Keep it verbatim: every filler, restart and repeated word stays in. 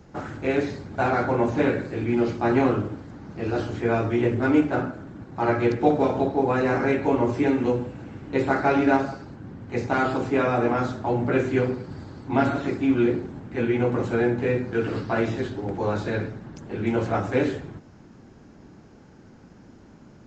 es dar a conocer el vino español en la sociedad vietnamita para que poco a poco vaya reconociendo esta calidad que está asociada además a un precio más asequible que el vino procedente de otros países como pueda ser el vino francés